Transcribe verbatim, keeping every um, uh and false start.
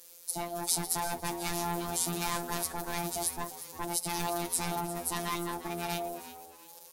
Стрельну в сердце выполненного усилия афганского правительства по достижению целей национального примирения.